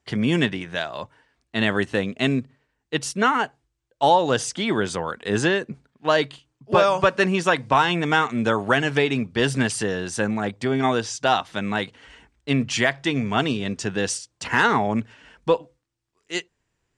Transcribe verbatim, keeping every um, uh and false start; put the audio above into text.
community, though, and everything. And it's not all a ski resort, is it? Like, but, well, but then he's like buying them out and they're renovating businesses and like doing all this stuff and like injecting money into this town. But it,